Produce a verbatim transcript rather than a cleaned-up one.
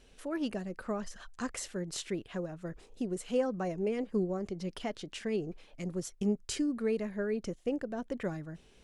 Before he got across Oxford Street, however, he was hailed by a man who wanted to catch a train and was in too great a hurry to think about the driver.